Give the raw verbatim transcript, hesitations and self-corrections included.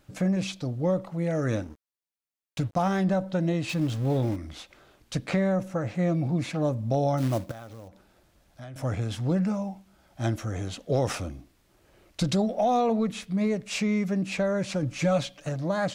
finish the work we are in, to bind up the nation's wounds, to care for him who shall have borne the battle, and for his widow and for his orphan, to do all which may achieve and cherish a just and lasting